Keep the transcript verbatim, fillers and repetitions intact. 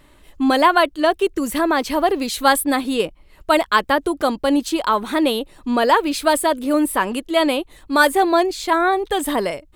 मला वाटलं की तुझा माझ्यावर विश्वास नाहीये, पण आता तू कंपनीची आव्हाने मला विश्वासात घेऊन सांगितल्याने माझं मन शांत झालंय.